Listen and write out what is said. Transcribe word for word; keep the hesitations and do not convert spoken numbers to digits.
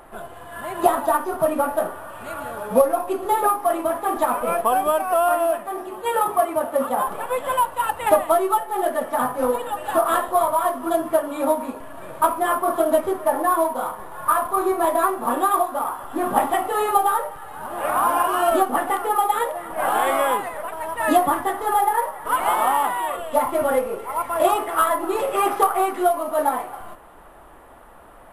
क्या चाहते परिवर्तन? वो लोग कितने लोग परिवर्तन चाहते हैं? परिवर्तन कितने लोग परिवर्तन चाहते हैं? तो परिवर्तन अगर चाहते हो तो आपको आवाज बुलंद करनी होगी, अपने आप को संगठित करना होगा, आपको ये मैदान भरना होगा। ये भर सकते हो ये मैदान? ये भर सकते हो मैदान? ये भर सकते हो मैदान? कैसे बढ़ेंगे? एक आदमी एक सौ एक लोगों को लाए,